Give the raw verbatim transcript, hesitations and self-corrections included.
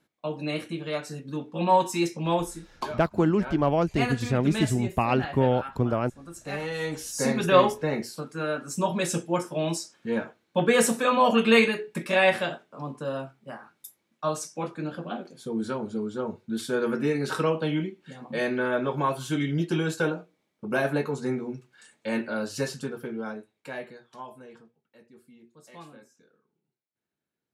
Ook negative reacties, ik bedoel, promotie is promotie. Da quell'ultima volta in cui ci siamo visti su un palco con davanti. Want dat is echt super dope. Thanks, thanks. Dat, uh, dat is nog meer support voor ons. Yeah. Probeer zoveel mogelijk leden te krijgen, want uh, ja, alle support kunnen gebruiken. Sowieso, sowieso. Dus uh, de waardering is groot aan jullie. Ja, en uh, nogmaals, we zullen jullie niet teleurstellen. We blijven lekker ons ding doen. En uh, zesentwintig februari kijken, half negen op R T L vier. Wat spannend.